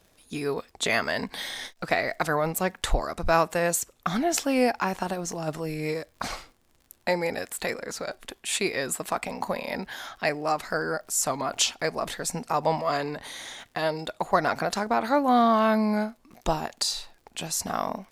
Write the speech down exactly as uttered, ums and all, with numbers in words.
you jammin'. Okay, everyone's like tore up about this. Honestly, I thought it was lovely. I mean, it's Taylor Swift. She is the fucking queen. I love her so much. I've loved her since album one. And we're not going to talk about her long, but just know